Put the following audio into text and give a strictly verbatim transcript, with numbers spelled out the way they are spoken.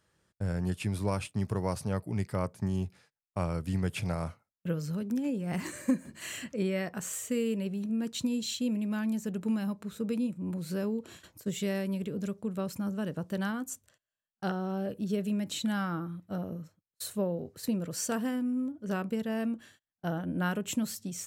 něčím zvláštní, pro vás nějak unikátní a výjimečná? Rozhodně je. Je asi nejvýjimečnější minimálně za dobu mého působení v muzeu, což je někdy od roku dva tisíce osmnáct dva tisíce devatenáct. Je výjimečná svou, svým rozsahem, záběrem, náročností